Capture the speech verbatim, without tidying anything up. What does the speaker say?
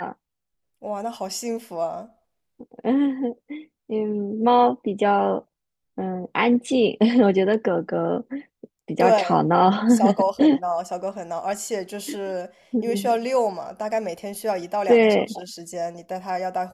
哇，那好幸福啊！嗯，猫比较嗯安静，我觉得狗狗比较吵对，闹。小狗很闹，小狗很闹，而且就是因为需要遛嘛，大概每天需要一到两个小对，时的时间，你带它要带